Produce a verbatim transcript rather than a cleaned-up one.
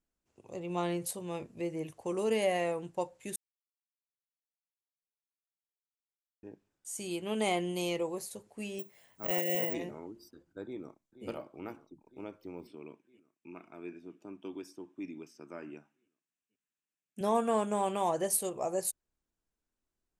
rimane, insomma, vede il colore è un po' più. Sì. Sì, non è nero, questo qui No, è è. carino, questo è carino, Sì. però un attimo, un attimo solo, ma avete soltanto questo qui di questa taglia? No, no, no, no, adesso, adesso